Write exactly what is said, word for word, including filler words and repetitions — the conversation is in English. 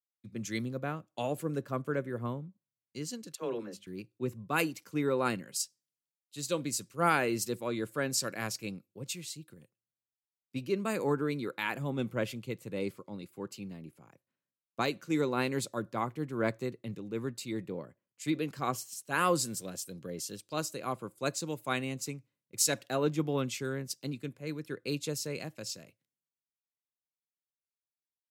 you've been dreaming about, all from the comfort of your home, isn't a total mystery with Byte clear aligners. Just don't be surprised if all your friends start asking, what's your secret? Begin by ordering your at-home impression kit today for only fourteen ninety-five. Byte clear aligners are doctor-directed and delivered to your door. Treatment costs thousands less than braces, plus they offer flexible financing, accept eligible insurance, and you can pay with your H S A F S A.